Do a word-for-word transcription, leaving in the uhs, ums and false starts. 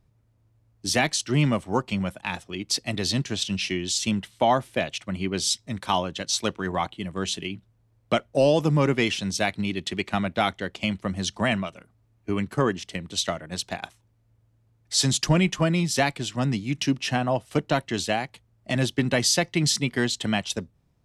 Zach's dream of working with athletes and his interest in shoes seemed far-fetched when he was in college at Slippery Rock University, but all the motivation Zach needed to become a doctor came from his grandmother, who encouraged him to start on his path. Since twenty twenty, Zach has run the YouTube channel Foot Doctor Zach and has been dissecting sneakers to match the